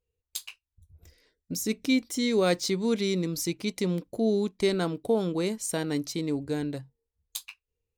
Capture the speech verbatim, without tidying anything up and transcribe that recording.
Msikiti wa Chiburi ni msikiti mkuu tena mkongwe sana nchini Uganda.